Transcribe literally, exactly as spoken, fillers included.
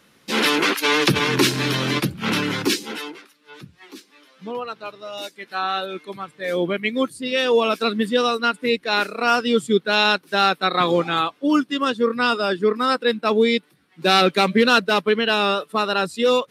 Molt bona tarda, què tal, com esteu? Benvinguts sigueu a la transmissió del Nàstic a Ràdio Ciutat de Tarragona. Última jornada, jornada trenta-vuit del campionat de Primera Federació